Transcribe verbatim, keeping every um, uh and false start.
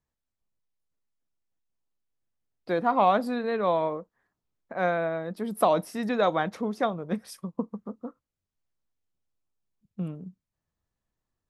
对，他好像是那种，呃，就是早期就在玩抽象的那种。嗯，